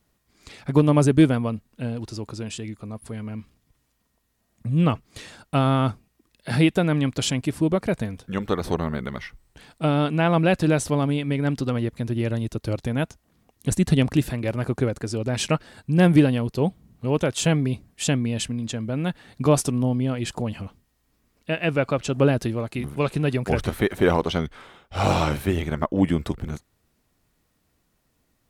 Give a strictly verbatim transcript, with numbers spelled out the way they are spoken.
Hát gondolom azért bőven van uh, utazóközönségük a nap folyamán. Na, uh, héten nem nyomta senki fullba kretént? Nyomtad, a szóra nem érdemes. Uh, nálam lehet, hogy lesz valami, még nem tudom egyébként, hogy ér annyit a történet. Ezt itt hagyom cliffhangernek a következő adásra. Nem villanyautó, jó? Tehát semmi, semmi ilyesmi nincsen benne. Gasztronómia és konyha. E- ezzel kapcsolatban lehet, hogy valaki, valaki nagyon kretént. Most a fél, fél hatosan, végre már úgy untuk, mint az...